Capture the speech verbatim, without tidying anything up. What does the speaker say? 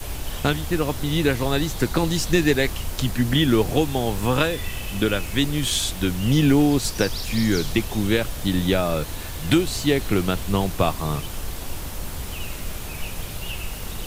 Invité d'Europe Midi, la journaliste Candice Nedelec qui publie le roman vrai de la Vénus de Milo, statue découverte il y a deux siècles maintenant par un